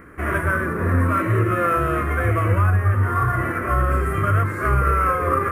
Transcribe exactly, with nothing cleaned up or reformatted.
care sunt în stadiul de evaluare.